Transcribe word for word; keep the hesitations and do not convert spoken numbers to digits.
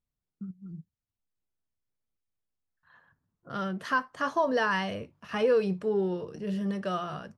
嗯嗯，他他后来还有一部就是那个